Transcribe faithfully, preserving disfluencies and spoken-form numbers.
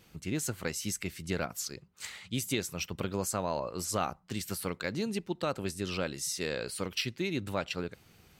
интересов Российской Федерации. Естественно, что проголосовало за триста сорок один депутат, воздержались сорок четыре, два человека